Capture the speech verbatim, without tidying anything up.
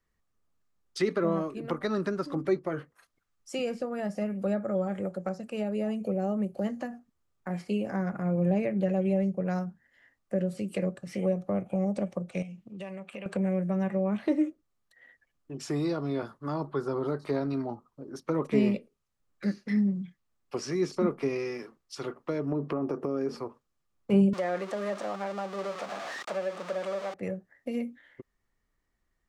Sí, pero Aquí ¿por no. qué no intentas con PayPal? Sí, eso voy a hacer, voy a probar. Lo que pasa es que ya había vinculado mi cuenta, así a, a Golayer, ya la había vinculado. Pero sí, creo que sí voy a probar con otra porque ya no quiero que me vuelvan a robar. Sí, amiga, no, pues de verdad que ánimo. Espero que, Sí. pues sí, espero que se recupere muy pronto todo eso. Sí, ya ahorita voy a trabajar más duro para, para recuperarlo rápido.